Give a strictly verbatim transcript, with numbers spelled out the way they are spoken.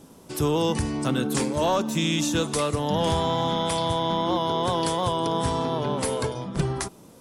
تو تن تو آتیش برام